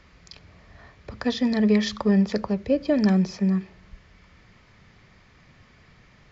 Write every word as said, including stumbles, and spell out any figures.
покажи норвежскую энциклопедию нансена